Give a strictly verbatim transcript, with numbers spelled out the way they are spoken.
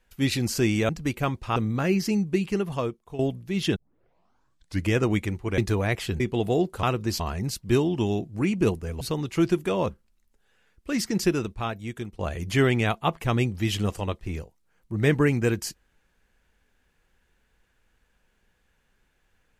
Vision C E O to become part of an amazing beacon of hope called Vision. Together we can put into action people of all kinds of this minds build or rebuild their lives on the truth of God. Please consider the part you can play during our upcoming Visionathon appeal, remembering that it's